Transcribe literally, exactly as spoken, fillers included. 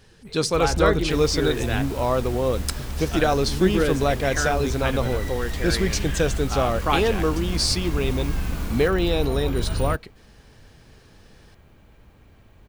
Just let us know that you're listening and you are the one. fifty dollars uh, free from Black Eyed Sally's and On the Horn. This week's contestants uh, are Anne Marie C. Raymond, Marianne Landers Clark,